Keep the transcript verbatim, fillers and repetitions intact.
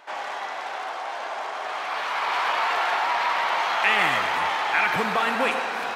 And at a combined weight